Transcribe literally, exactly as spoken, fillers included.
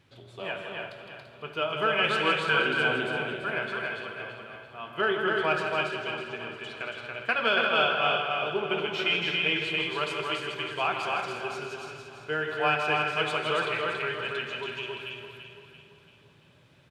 So. Yeah, yeah, yeah. But uh, a very nice look set. Very nice, very nice look. Um, very, very classic, classic. Just kind of, kind of, kind of a, a, a little bit of a change of pace from the rest of the Figure Speech box. This is very classic, much like Arcade, very vintage.